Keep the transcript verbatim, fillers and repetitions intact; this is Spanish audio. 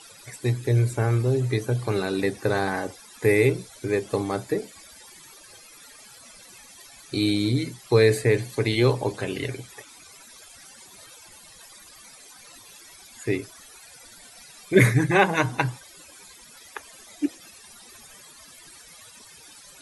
Estoy pensando, empieza con la letra T de tomate. Y puede ser frío o caliente. Sí.